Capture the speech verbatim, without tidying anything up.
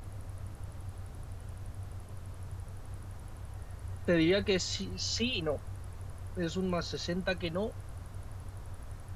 Te diría que sí, sí y no. Es un más sesenta que no.